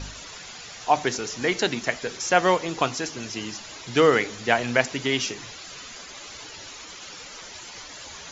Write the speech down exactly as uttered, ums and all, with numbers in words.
Officers later detected several inconsistencies during their investigation.